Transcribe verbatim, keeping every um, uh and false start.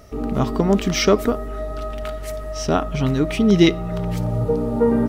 Alors comment tu le chopes? Ça, j'en ai aucune idée.